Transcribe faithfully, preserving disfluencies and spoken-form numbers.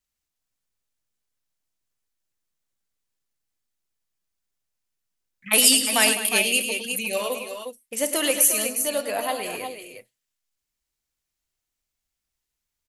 Ay, Mike Kelly, por Dios. Esa es tu lección de lo que vas a leer.